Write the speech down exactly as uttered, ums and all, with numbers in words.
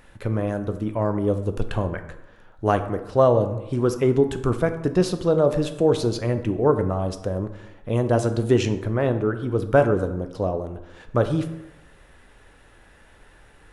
command of the Army of the Potomac. Like McClellan, he was able to perfect the discipline of his forces and to organize them, and as a division commander he was better than McClellan, but he